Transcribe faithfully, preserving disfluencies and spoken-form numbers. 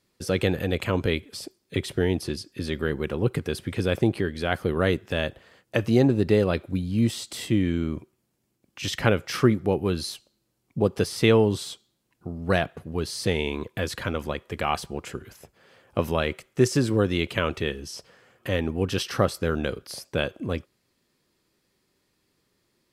It's like an, an account-based experience is, is a great way to look at this, because I think you're exactly right that at the end of the day, like we used to just kind of treat what was, what the sales rep was saying as kind of like the gospel truth of like, this is where the account is, and we'll just trust their notes that like,